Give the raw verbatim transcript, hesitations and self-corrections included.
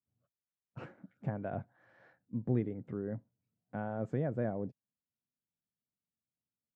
kind of bleeding through. Uh, so yeah, Zaya, would